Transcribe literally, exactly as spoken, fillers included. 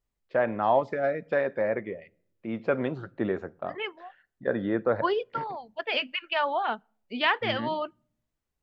चाहे नाव से आए चाहे तैर के आए, टीचर नहीं छुट्टी ले सकता। अरे वो यार ये तो है। वही तो, पता है एक दिन क्या हुआ, याद है हम्म। वो